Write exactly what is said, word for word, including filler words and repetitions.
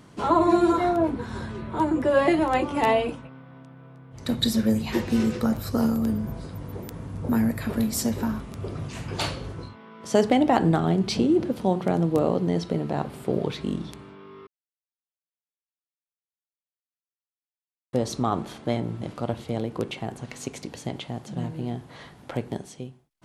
Oh, I'm good, I'm okay. Doctors are really happy with blood flow and my recovery so far. So there's been about ninety performed around the world and there's been about forty. First month, then they've got a fairly good chance, like a sixty percent chance of having a pregnancy.